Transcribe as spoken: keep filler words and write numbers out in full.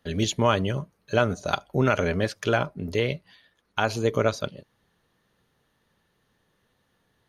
El mismo año lanza una remezcla de "As de corazones".